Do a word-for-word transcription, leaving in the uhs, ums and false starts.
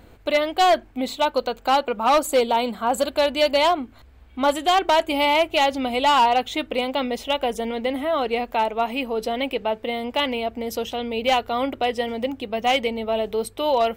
प्रियंका मिश्रा को तत्काल प्रभाव से लाइन हाजिर कर दिया गया। मजेदार बात यह है कि आज महिला आरक्षी प्रियंका मिश्रा का जन्मदिन है और यह कार्यवाही हो जाने के बाद प्रियंका ने अपने सोशल मीडिया अकाउंट पर जन्मदिन की बधाई देने वाले दोस्तों और